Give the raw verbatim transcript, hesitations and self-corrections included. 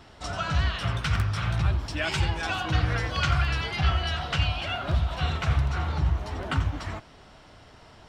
I'm guessing that's what it is.